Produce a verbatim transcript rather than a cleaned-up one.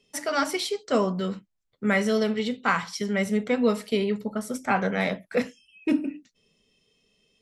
Acho que eu não assisti todo, mas eu lembro de partes, mas me pegou, fiquei um pouco assustada na época.